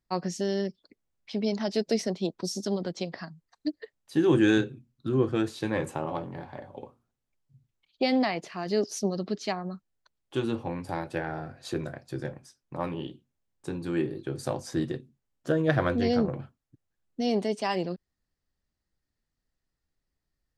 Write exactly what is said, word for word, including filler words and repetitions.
哦，可是偏偏它就对身体不是这么的健康。其实我觉得，如果喝鲜奶茶的话，应该还好吧。鲜奶茶就什么都不加吗？就是红茶加鲜奶就这样子，然后你珍珠也就少吃一点，这样应该还蛮健那个康的吧？那个你在家里都